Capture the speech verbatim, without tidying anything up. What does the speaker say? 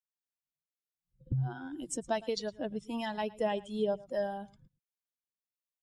Uh, it's a package of everything. I like the idea of the